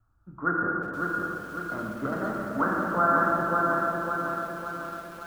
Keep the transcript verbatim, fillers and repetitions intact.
Griffith, Griffith, and Janet Winslow.